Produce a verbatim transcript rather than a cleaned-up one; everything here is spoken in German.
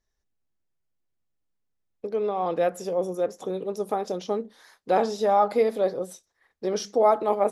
Genau, und der hat sich auch so selbst trainiert und so fand ich dann schon, da dachte ich: „Ja, okay, vielleicht ist dem Sport noch was